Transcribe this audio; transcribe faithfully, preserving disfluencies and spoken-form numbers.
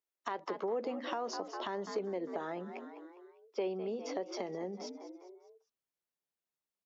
At the boarding house of Pansy Milbank, they meet her tenant,